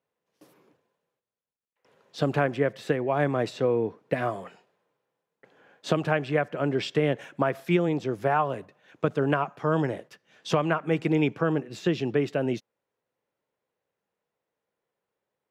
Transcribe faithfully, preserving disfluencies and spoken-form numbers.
Sometimes you have to say, why am I so down? Sometimes you have to understand my feelings are valid, but they're not permanent. So I'm not making any permanent decision based on these